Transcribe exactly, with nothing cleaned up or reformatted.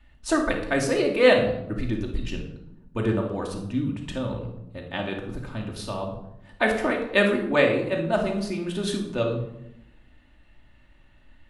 "Serpent, I say again," repeated the pigeon, but in a more subdued tone, and added with a kind of sob, "I've tried every way, and nothing seems to suit them."